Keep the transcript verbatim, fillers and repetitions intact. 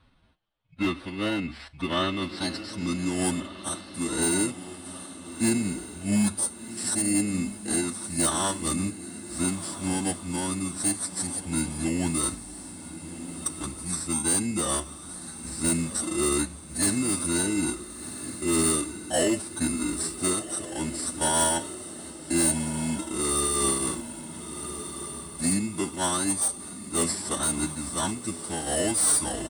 Differenz dreihundertsechzig Millionen aktuell. In gut zehn, elf Jahren sind es nur noch neunundsechzig Millionen. Und diese Länder sind äh, generell äh, aufgelistet, und zwar in äh, dem Bereich, dass eine gesamte Vorausschau